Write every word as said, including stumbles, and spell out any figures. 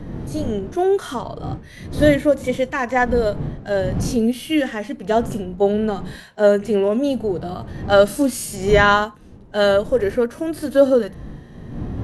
进中考了，所以说其实大家的呃情绪还是比较紧绷的，呃紧锣密鼓的呃复习呀、啊，呃或者说冲刺最后的。